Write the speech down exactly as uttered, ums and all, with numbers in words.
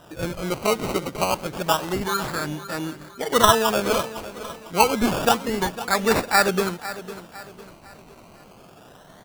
and, and the focus of the conference about leaders, and, and what would I want to know? What would be something that I wish I'd have been